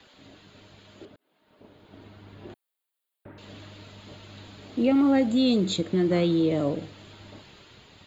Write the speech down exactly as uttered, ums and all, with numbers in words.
Я младенчик надоел.